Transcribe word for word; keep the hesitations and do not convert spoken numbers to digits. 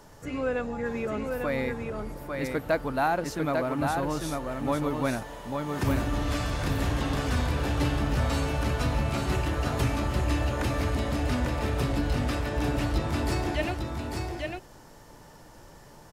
Fue, fue espectacular, espectacular, se me aguaron los ojos, me aguaron muy, muy buena, muy, muy buena.